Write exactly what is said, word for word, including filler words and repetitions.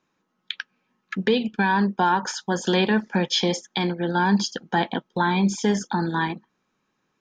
Big Brown Box was later purchased and relaunched by Appliances Online.